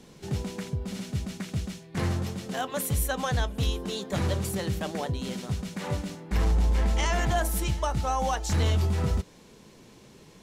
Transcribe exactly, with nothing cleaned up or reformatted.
My sister man a beat beat up themselves from one day, you know. I will just sit back and watch them.